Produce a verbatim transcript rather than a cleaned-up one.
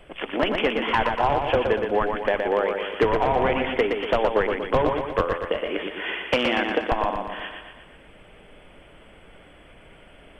Lincoln had also been born in February. There were already states celebrating both birthdays, and um,